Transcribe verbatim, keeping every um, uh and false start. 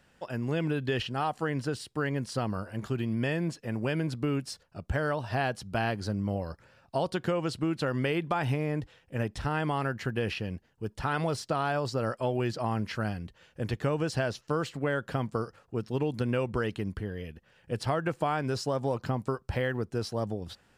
and limited edition offerings this spring and summer, including men's and women's boots, apparel, hats, bags, and more. Alta-Covas boots are made by hand in a time-honored tradition with timeless styles that are always on trend. And Tecovas has first wear comfort with little to no break-in period. It's hard to find this level of comfort paired with this level of...